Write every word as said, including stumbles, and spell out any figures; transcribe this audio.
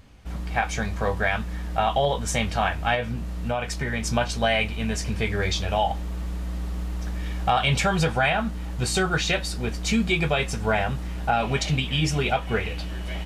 capturing program uh, all at the same time. I have not experienced much lag in this configuration at all. Uh, in terms of RAM, the server ships with two gigabytes of RAM, uh, which can be easily upgraded.